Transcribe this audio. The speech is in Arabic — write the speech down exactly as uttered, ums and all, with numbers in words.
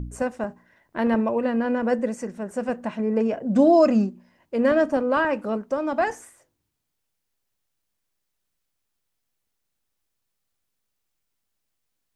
الفلسفة، انا لما اقول ان انا بدرس الفلسفة التحليلية دوري ان انا اطلعك غلطانة بس؟